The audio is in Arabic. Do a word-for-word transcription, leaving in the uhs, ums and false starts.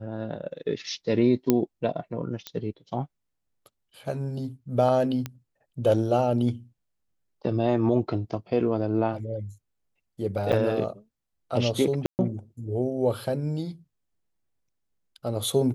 آه، اشتريته، لا احنا قلنا اشتريته صح. خلني، بعني، دلعني. تمام ممكن، طب حلو دلعني. تمام. يبقى آه، أنا أنا اشتقته. صنته وهو خني. أنا صنته